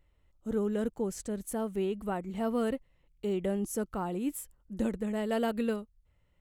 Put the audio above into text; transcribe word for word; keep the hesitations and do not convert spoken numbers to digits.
रोलरकोस्टरचा वेग वाढल्यावर एडनचं काळीज धडधडायला लागलं.